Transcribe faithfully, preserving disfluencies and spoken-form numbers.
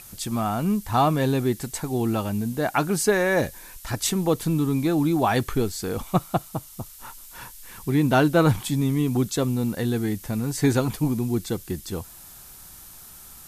지만 다음 엘리베이터 타고 올라갔는데 아 글쎄 닫힌 버튼 누른 게 우리 와이프였어요. 우리 날다람쥐님이 못 잡는 엘리베이터는 세상 누구도 못 잡겠죠.